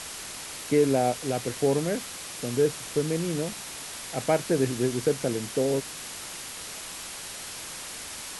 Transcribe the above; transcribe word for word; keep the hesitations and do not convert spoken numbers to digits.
que la, la performer, cuando es femenino, aparte de, de, de ser talentoso,